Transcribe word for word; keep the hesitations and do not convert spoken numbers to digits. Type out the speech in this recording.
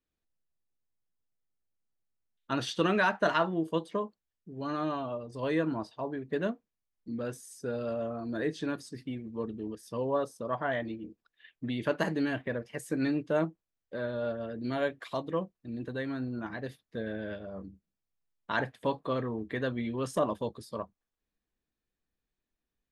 انا الشطرنج قعدت العبه فتره وانا صغير مع اصحابي وكده. بس آه، ما لقيتش نفسي فيه برضه. بس هو الصراحه يعني بيفتح دماغك كده، بتحس ان انت آه، دماغك حاضره، ان انت دايما عارف ت- عارف تفكر وكده، بيوسع الافاق الصراحه.